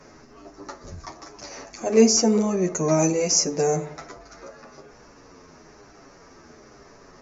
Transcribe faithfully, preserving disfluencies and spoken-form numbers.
олеся новикова олеся да